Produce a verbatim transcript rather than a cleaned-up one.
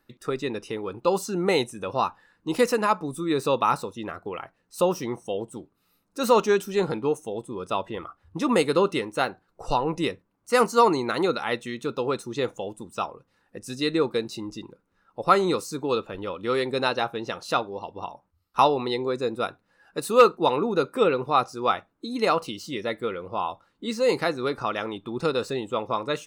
推荐的贴文都是妹子的话，你可以趁她不注意的时候把她手机拿过来，搜寻佛祖，这时候就会出现很多佛祖的照片嘛，你就每个都点赞，狂点，这样之后你男友的 I G 就都会出现佛祖照了，欸、直接六根清净了。我欢迎有试过的朋友留言跟大家分享效果好不好？好，我们言归正传。欸、除了网络的个人化之外，医疗体系也在个人化哦。医生也开始会考量你独特的身体状况，在